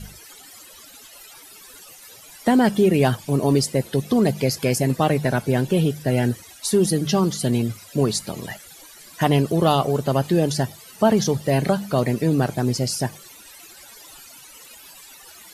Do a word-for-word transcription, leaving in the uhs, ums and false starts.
Tämä kirja on omistettu tunnekeskeisen pariterapian kehittäjän Susan Johnsonin muistolle. Hänen uraa uurtava työnsä parisuhteen rakkauden ymmärtämisessä